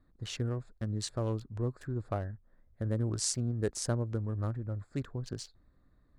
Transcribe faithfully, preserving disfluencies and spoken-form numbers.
The sheriff and his fellows broke through the fire, and then it was seen that some of them were mounted on fleet horses.